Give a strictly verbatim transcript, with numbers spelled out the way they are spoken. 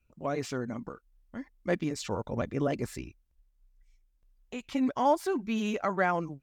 Why is there a number? Right? Might be historical, might be legacy. It can also be around